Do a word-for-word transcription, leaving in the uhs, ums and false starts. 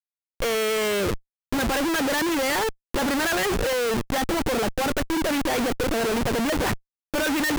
Eh, me parece una gran idea. La primera vez, eh, ya como por la cuarta, quinta, dije, ay, ya quiero saber la lista completa. Pero al final